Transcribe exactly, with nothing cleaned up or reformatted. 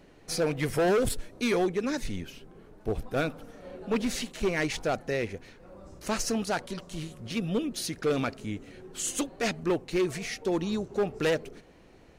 São de voos e ou de navios. Portanto, modifiquem a estratégia. Façamos aquilo que de muito se clama aqui, super bloqueio, vistorio completo.